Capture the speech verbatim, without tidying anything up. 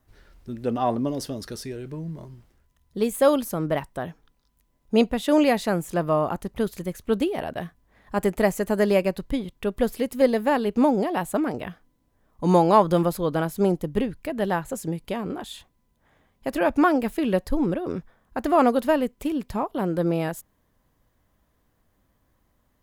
den allmänna svenska serieboomen. Lisa Olsson berättar. Min personliga känsla var att det plötsligt exploderade. Att intresset hade legat och pyrt och plötsligt ville väldigt många läsa manga. Och många av dem var sådana som inte brukade läsa så mycket annars. Jag tror att manga fyllde ett tomrum. Att det var något väldigt tilltalande med